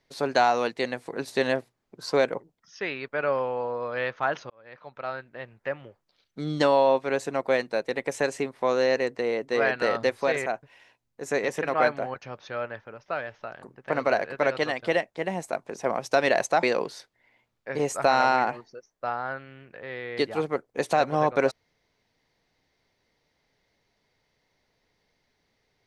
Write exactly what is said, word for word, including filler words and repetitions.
soldado, él tiene, fu- él tiene suero. Sí, pero es falso, es comprado en, en Temu. No, pero ese no cuenta. Tiene que ser sin poderes de, de, de, de Bueno, sí, fuerza. Ese, es ese que no no hay cuenta. muchas opciones, pero está bien, está bien. Yo Bueno, tengo, para, yo para tengo otra ¿quién, opción. quién, quiénes están? Pensemos. Está, mira, está Widows. Es, ajá, Está. Widows están, ¿Qué eh, otros ya, super- Está. termos de No, pero contacto.